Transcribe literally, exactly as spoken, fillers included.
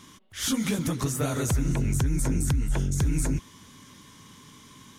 Шымкенттің қыздары зың зың зың зың зың зың.